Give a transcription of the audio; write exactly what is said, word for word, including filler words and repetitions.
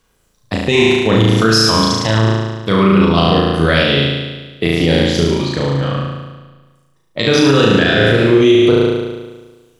I think when he first comes to town, there would have been a lot more gray if he understood what was going on. It doesn't really matter for the movie, but